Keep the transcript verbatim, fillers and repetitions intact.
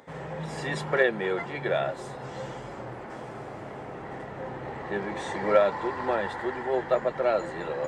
Se espremeu de graça. Teve que segurar tudo mais tudo e voltar para a traseira.